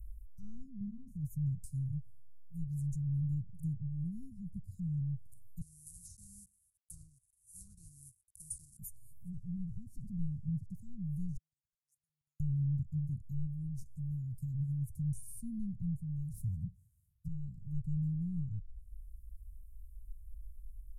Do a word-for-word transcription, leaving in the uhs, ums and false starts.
I would also submit to you, ladies and gentlemen, that, that we have become a nation of hoarding consumers. Whenever I think about, if I visualize the mind of the average American who is consuming information, uh, like I know we are,